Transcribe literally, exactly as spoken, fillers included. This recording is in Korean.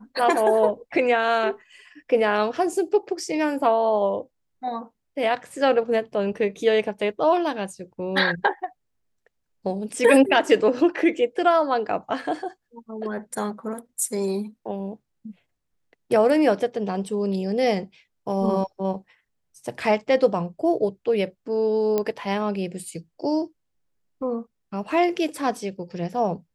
나서 그냥 그냥 한숨 푹푹 쉬면서 어. 대학 시절을 보냈던 그 기억이 갑자기 떠올라가지고 어, 지금까지도 그게 트라우마인가 봐. 어, 맞아. 그렇지. 어, 여름이 어쨌든 난 좋은 이유는 어, 응. 어, 진짜 갈 데도 많고 옷도 예쁘게 다양하게 입을 수 있고 응. 아, 활기차지고 그래서